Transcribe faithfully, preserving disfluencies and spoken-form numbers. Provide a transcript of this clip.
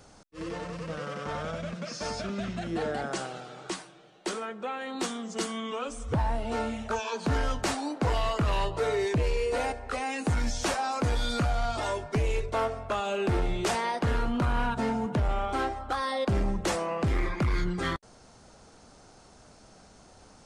Like diamonds in the sky. Cause we're cool, but baby, dance and shout and love, baby. Papalia nama muda, papalia.